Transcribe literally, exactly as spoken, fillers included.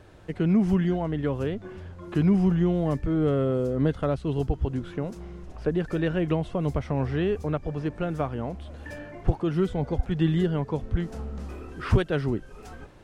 Et que nous voulions améliorer, que nous voulions un peu euh, mettre à la sauce Repos Production. C'est-à-dire que les règles en soi n'ont pas changé, on a proposé plein de variantes pour que le jeu soit encore plus délire et encore plus chouette à jouer.